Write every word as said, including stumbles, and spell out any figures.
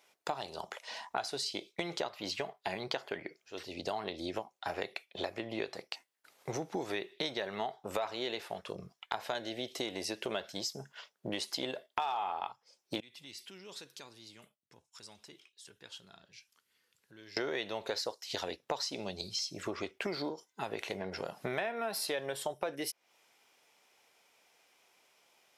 Par exemple, associer une carte vision à une carte lieu, chose évidente les livres avec la bibliothèque. Vous pouvez également varier les fantômes, afin d'éviter les automatismes du style « Ah, il utilise toujours cette carte vision pour présenter ce personnage ». Le jeu est donc à sortir avec parcimonie si vous jouez toujours avec les mêmes joueurs, même si elles ne sont pas décidées.